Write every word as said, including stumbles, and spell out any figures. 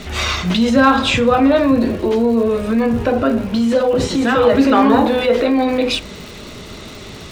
bizarre, tu vois, mais même au, au, venant de ta pote bizarre aussi, il y a tellement de mecs